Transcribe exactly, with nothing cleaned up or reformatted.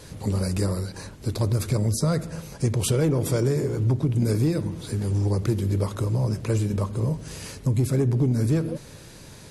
pendant la guerre de trente-neuf quarante-cinq. Et pour cela, il en fallait beaucoup de navires. Vous vous rappelez du débarquement, des plages du débarquement. Donc il fallait beaucoup de navires.